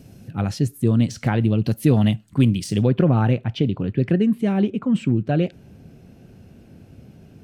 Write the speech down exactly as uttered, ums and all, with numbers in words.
alla sezione scale di valutazione, quindi se le vuoi trovare accedi con le tue credenziali e consultale